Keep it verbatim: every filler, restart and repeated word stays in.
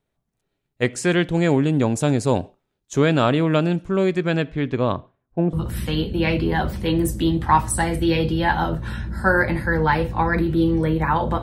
X를 통해 올린 영상에서 조앤 아리올라는 플로이드 베네필드가 fate, the idea of things being prophesized, the idea of her and her life already being laid out, but